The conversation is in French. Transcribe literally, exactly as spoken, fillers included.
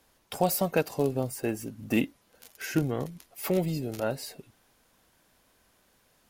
trois cent quatre-vingt-seize D chemin Fontviesemas